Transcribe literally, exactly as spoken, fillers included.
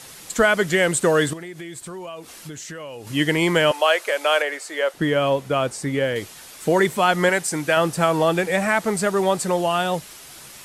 Traffic jam stories, we need these throughout the show. You can email Mike at nine eighty C F P L dot C A. forty-five minutes in downtown London. It happens every once in a while.